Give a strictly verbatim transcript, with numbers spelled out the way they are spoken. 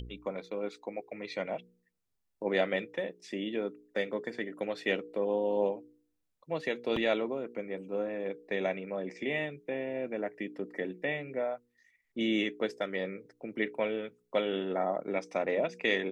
y con eso es como comisionar. Obviamente, sí, yo tengo que seguir como cierto, como cierto diálogo dependiendo de- del ánimo del cliente, de la actitud que él tenga y pues también cumplir con, con la- las tareas que él